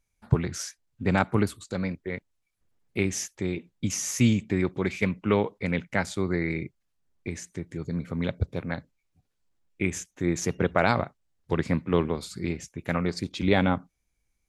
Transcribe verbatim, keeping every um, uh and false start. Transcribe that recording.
Nápoles, de Nápoles justamente. Este, y sí, te digo, por ejemplo, en el caso de, este, te digo, de mi familia paterna, este, se preparaba, por ejemplo, los este, canones de siciliana,